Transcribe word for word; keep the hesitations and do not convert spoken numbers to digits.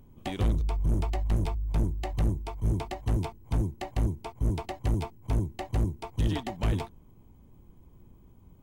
D J do baile.